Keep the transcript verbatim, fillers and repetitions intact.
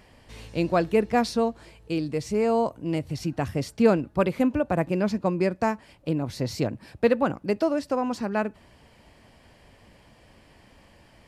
En cualquier caso, el deseo necesita gestión, por ejemplo, para que no se convierta en obsesión. Pero bueno, de todo esto vamos a hablar